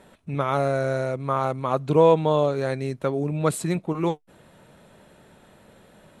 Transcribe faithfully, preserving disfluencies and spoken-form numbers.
مع مع مع الدراما يعني. طب والممثلين كلهم